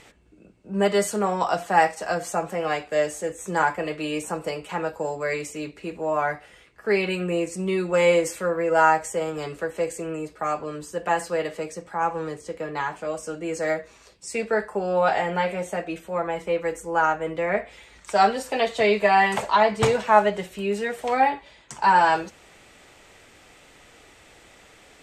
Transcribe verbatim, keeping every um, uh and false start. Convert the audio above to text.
medicinal effect of something like this. It's not going to be something chemical where you see people are creating these new ways for relaxing and for fixing these problems. The best way to fix a problem is to go natural. So these are super cool. And like I said before, my favorite's lavender. So I'm just going to show you guys. I do have a diffuser for it. Um,